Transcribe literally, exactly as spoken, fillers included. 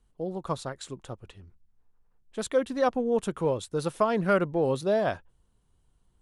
All the Cossacks looked up at him. "Just go to the upper watercourse. There's a fine herd of boars there."